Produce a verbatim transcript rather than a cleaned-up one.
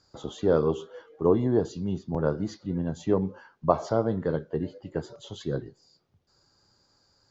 asociados, prohíbe asimismo la discriminación basada en características sociales.